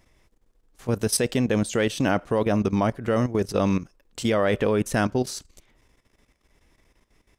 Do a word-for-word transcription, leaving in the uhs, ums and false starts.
For the second demonstration, I programmed the microdrone with some T R eight oh eight samples.